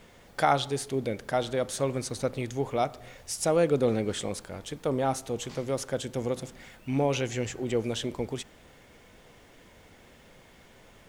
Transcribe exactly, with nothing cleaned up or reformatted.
Każdy student, każdy absolwent z ostatnich dwóch lat z całego Dolnego Śląska, czy to miasto, czy to wioska, czy to Wrocław, może wziąć udział w naszym konkursie.